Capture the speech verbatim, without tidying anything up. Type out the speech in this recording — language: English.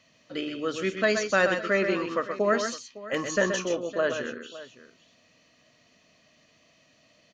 was replaced by the craving for coarse and sensual pleasures.